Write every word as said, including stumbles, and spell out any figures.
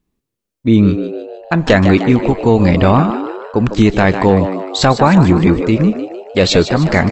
Biên, anh chàng người yêu của cô ngày đó cũng chia tay cô sau quá nhiều điều tiếng và sự cấm cản